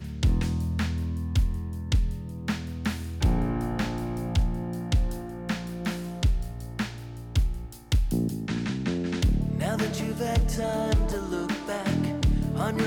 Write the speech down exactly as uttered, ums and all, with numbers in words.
Now that you've had time to look back on your